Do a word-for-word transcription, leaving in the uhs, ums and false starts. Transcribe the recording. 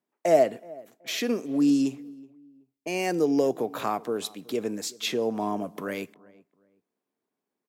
Ed, shouldn't we and the local coppers be giving this chill mom a break?